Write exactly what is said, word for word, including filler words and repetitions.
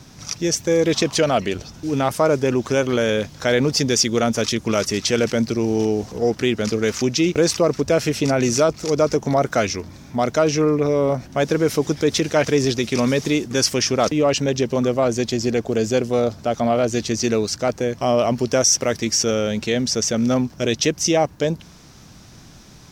este recepționabil. În afară de lucrările care nu țin de siguranța circulației, cele pentru opriri, pentru refugii, restul ar putea fi finalizat odată cu marcajul. Marcajul mai trebuie făcut pe circa treizeci de kilometri desfășurat. Eu aș merge pe undeva zece zile cu rezervă, dacă am avea zece zile uscate, am putea practic să încheiem, să semnăm recepția pentru